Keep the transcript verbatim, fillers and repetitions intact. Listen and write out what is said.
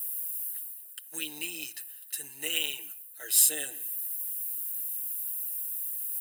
We need to name our sin.